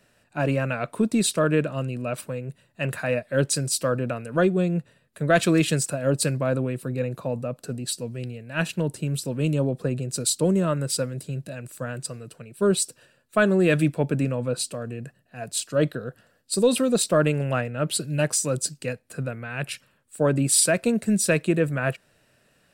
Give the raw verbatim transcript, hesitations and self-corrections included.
Ariana Akuti started on the left wing, and Kaya Ercin started on the right wing. Congratulations to Ercin, by the way, for getting called up to the Slovenian national team. Slovenia will play against Estonia on the seventeenth and France on the twenty-first. Finally, Evi Popedinova started at striker. So those were the starting lineups. Next, let's get to the match. For the second consecutive match,